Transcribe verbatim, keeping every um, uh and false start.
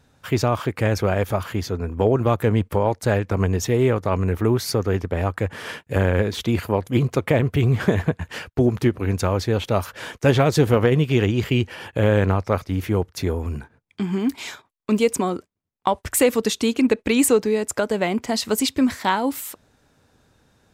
Sachen gegeben, so einfach in so einen Wohnwagen mit Vorzelt an einem See oder an einem Fluss oder in den Bergen. Äh, Stichwort Wintercamping boomt übrigens auch sehr stark. Das ist also für wenige Reiche äh, eine attraktive Option. Mhm. Und jetzt mal, abgesehen von den steigenden Preisen, die du jetzt gerade erwähnt hast, was ist beim Kauf